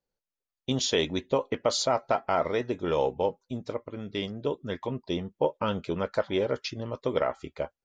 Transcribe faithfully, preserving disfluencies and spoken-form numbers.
In seguito è passata a Rede Globo, intraprendendo nel contempo anche una carriera cinematografica.